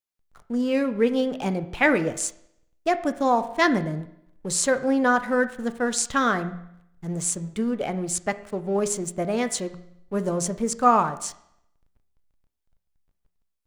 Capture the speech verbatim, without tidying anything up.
Clear, ringing, and imperious, yet withal feminine, was certainly not heard for the first time, and the subdued and respectful voices that answered were those of his guards.